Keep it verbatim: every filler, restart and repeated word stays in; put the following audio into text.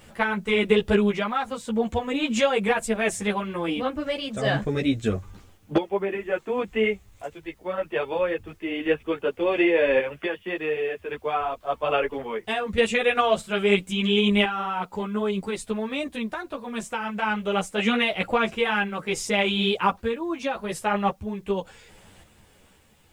Cante del Perugia. Matos, buon pomeriggio e grazie per essere con noi. Buon pomeriggio. Ciao, buon pomeriggio. Buon pomeriggio a tutti, a tutti quanti, a voi, a tutti gli ascoltatori. È un piacere essere qua a parlare con voi. È un piacere nostro averti in linea con noi in questo momento. Intanto, come sta andando la stagione? È qualche anno che sei a Perugia, quest'anno appunto